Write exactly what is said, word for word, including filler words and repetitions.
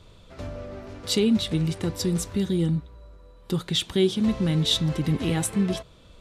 Change will dich dazu inspirieren, durch Gespräche mit Menschen, die den ersten wichtigen